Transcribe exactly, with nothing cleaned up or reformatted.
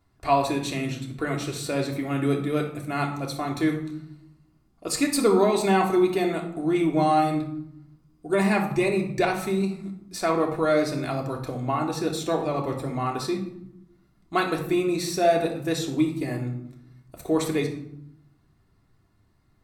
policy that changed. It pretty much just says if you want to do it, do it. If not, that's fine too. Let's get to the Royals now for the weekend rewind. We're going to have Danny Duffy, Salvador Perez, and Alberto Mondesi. Let's start with Alberto Mondesi. Mike Matheny said this weekend, of course, today's